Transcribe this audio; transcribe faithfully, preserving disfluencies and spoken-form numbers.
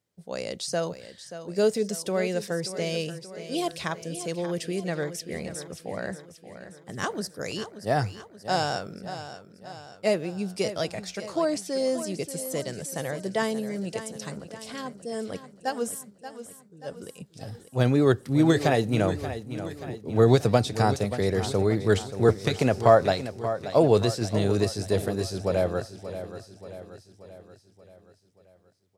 voyage. So, voyage. so we go through the story so the, first the story the first day. We had captain's table, which we had never experienced before. before. And that was great. That was yeah. Great. Um, um, you get like extra courses. You get to sit in the center of the dining room. You get some time with the captain. Like that was, that was lovely. Yeah. When we were, we were kind of, you know, you know, we're with a bunch of content creators. So we, we're, we're picking apart like, oh, well, this is new. This is different. This is whatever.